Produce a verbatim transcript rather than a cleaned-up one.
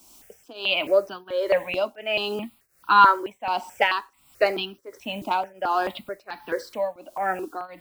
saying it will delay the reopening. Um, we saw Saks spending sixteen thousand dollars to protect their store with armed guards